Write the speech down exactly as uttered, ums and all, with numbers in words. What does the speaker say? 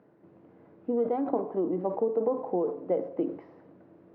He will then conclude with a quotable quote that sticks